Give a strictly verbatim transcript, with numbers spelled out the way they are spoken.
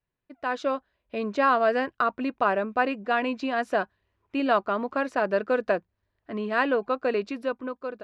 ताशो हेंच्या आवाजान आपली पारंपारीक गाणीं जीं आसा तीं लोकांमुखार सादर करतात आनी ह्या लोककलेची जपणूक करतात.